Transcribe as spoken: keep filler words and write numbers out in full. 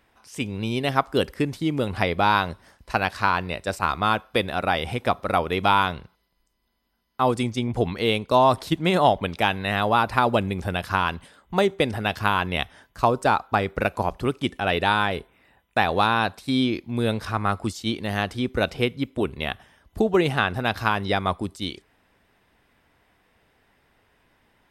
สิ่งนี้นะครับเกิดขึ้นที่เมืองไทยบ้างธนาคารเนี่ยจะสามารถเป็นอะไรให้กับเราได้บ้างเอาจริงๆผมเองก็คิดไม่ออกเหมือนกันนะฮะว่าถ้าวันหนึ่งธนาคารไม่เป็นธนาคารเนี่ยเขาจะไปประกอบธุรกิจอะไรได้แต่ว่าที่เมืองคามากุชินะฮะที่ประเทศญี่ปุ่นเนี่ยผู้บริหารธนาคารยามากุจิ